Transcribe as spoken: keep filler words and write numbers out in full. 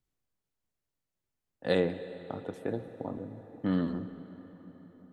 É, quarta-feira é foda, né? Hum.